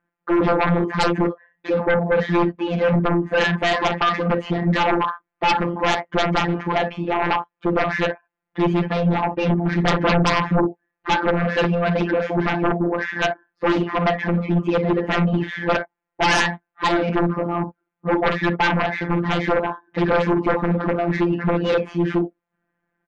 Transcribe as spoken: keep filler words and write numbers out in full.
更是网友猜测，这会不会是地震等自然灾害发生的前兆啊？但很快专家就出来辟谣了，就表示这些飞鸟并不是在钻大树，它可能是因为那棵树上有果实，所以它们成群结队的在觅食。当然，还有一种可能，如果是傍晚时分拍摄的，这棵树就很可能是一棵夜骑树。